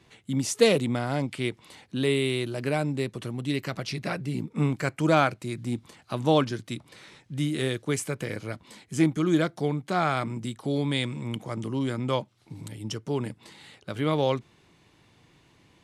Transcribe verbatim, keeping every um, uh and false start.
i misteri, ma anche le, la grande, potremmo dire, capacità di mh, catturarti e di avvolgerti di eh, questa terra. Esempio, lui racconta di come mh, quando lui andò in Giappone la prima volta,